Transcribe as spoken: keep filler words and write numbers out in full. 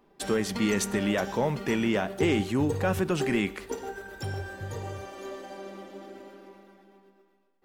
στο sbs.com.au κάθετος Greek.